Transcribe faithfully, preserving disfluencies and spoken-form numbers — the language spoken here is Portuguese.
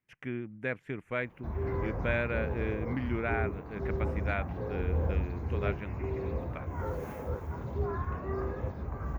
que deve ser feito para melhorar a capacidade de, de toda a gente votar.